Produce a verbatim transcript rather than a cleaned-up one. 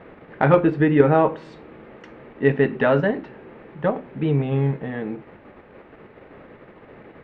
I hope this video helps. If it doesn't, don't be mean and